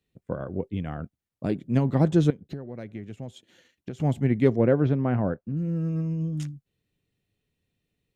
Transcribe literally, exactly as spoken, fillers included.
for our, you know, our, like, no, God doesn't care what I give. Just wants, just wants me to give whatever's in my heart. Mm.